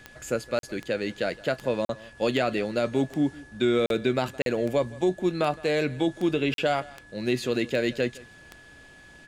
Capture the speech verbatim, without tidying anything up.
Ça se passe le K V K quatre-vingts. Regardez, on a beaucoup de, de Martel. On voit beaucoup de Martel, beaucoup de Richard. On est sur des K V K